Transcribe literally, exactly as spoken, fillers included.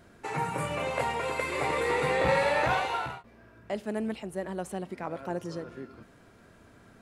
الفنان ملحم زين، اهلا وسهلا فيك عبر قناه الجد.